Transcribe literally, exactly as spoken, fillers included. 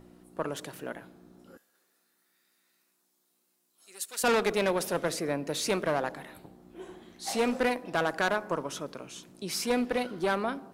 por los que aflora. Y después algo que tiene vuestro presidente, siempre da la cara. Siempre da la cara por vosotros y siempre llama